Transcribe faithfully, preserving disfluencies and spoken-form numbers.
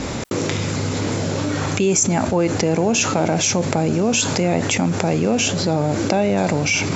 песня ой ты рожь хорошо поешь ты о чем поешь золотая рожь